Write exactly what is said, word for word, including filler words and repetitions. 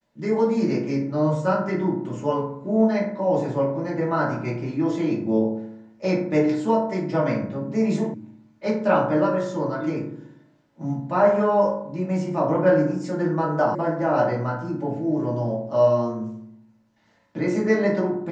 Devo dire che nonostante tutto, su alcune cose, su alcune tematiche che io seguo e per il suo atteggiamento dei risultati. E Trump è la persona che un paio di mesi fa, proprio all'inizio del mandato, sbagliare, ma tipo furono ehm, prese delle truppe